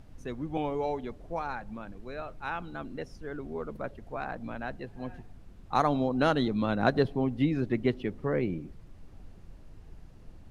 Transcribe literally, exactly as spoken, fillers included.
Say, we want all your quiet money. Well, I'm not necessarily worried about your quiet money. I just want you, I don't want none of your money. I just want Jesus to get your praise.